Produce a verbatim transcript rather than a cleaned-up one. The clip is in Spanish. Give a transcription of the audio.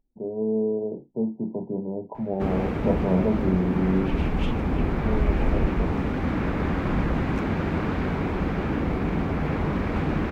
de, pues tipo tiene como personas así, eh,